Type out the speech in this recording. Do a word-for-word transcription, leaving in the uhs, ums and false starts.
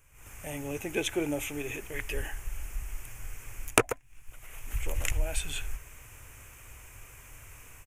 angle. I think that's good enough for me to hit right there. Drop my glasses.